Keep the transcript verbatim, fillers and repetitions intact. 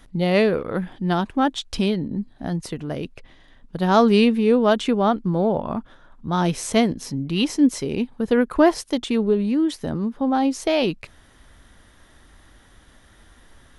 "No, not much tin," answered Lake, "but I'll leave you what you want more, my sense and decency, with a request that you will use them for my sake."